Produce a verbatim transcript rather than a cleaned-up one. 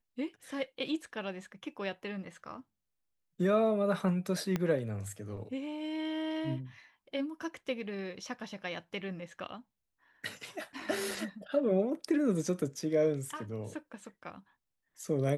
え、さい、え、いつからですか？結構やってるんですか？いやー、まだ半年ぐらいなんですけど。うえー、ん。え、もうカクテルシャカシャカやってるんですか？多分思ってるのとちょっと違うんですけあ、そど、っかそっか。そう、なん